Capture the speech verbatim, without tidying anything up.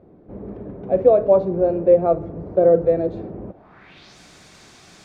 I feel like Washington, they have better advantage.